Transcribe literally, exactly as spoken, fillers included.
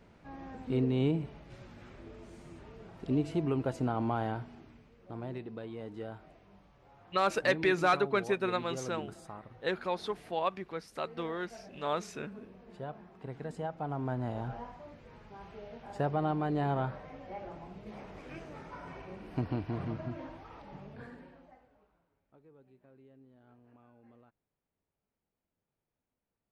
Ini Ini sih belum kasih nama ya. Namanya Dede Bayi aja. Nossa, é pesado quando você entra na mansão. É claustrofóbico, assustador. Nossa. Siapa? Kira-kira siapa namanya ya? Siapa namanya, Ra? Oke, bagi kalian yang mau melah